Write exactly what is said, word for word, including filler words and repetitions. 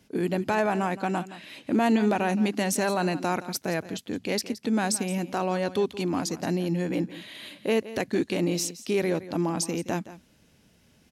yhden päivän aikana. Ja mä en ymmärrä, että miten sellainen tarkastaja pystyy keskittymään siihen taloon ja tutkimaan sitä niin hyvin, että kykenisi kirjoittamaan siitä